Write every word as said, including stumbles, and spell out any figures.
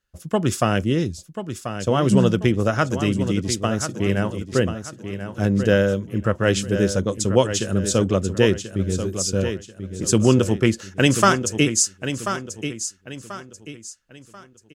for probably five years. For probably five. So I was one of the people that had the D V D despite it being out of print. And um, in preparation for this, I got to watch it, and I'm so glad I did because it's uh, it's a wonderful piece. And in fact, it's and in fact it's and in fact it's and in fact